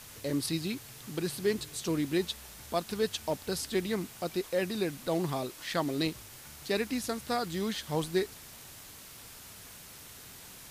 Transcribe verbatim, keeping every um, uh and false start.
M C जी, Brisbane story bridge, Perth विच Optus stadium और Adelaide town hall शामिल ने। Charity संस्था ज्यूश हाउस के